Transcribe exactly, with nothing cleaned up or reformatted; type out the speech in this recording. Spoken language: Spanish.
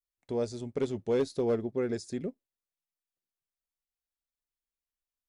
¿Tú haces un presupuesto o algo por el estilo?